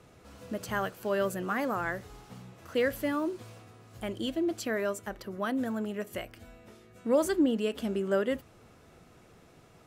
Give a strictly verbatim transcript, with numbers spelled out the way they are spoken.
metallic foils and mylar, clear film, and even materials up to one millimeter thick. Rolls of media can be loaded